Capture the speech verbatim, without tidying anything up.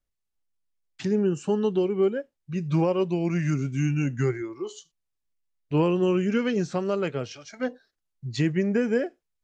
Filmin sonuna doğru böyle bir duvara doğru yürüdüğünü görüyoruz. Duvara doğru yürüyor ve insanlarla karşılaşıyor ve cebinde de